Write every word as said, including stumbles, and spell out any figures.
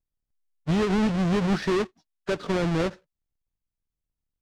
huit rue du Vieux Boucher, quatre-vingt-neuf,